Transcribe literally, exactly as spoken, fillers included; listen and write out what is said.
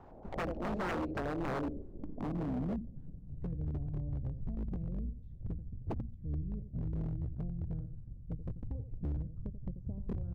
But we've already done our home. Go to Mahala's homepage, click Country, and then under the support here, click the Software